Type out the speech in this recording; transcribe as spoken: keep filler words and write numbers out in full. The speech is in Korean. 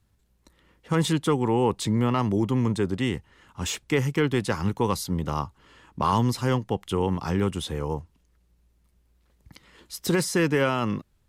현실적으로 직면한 모든 문제들이 쉽게 해결되지 않을 것 같습니다. 마음 사용법 좀 알려주세요. 스트레스에 대한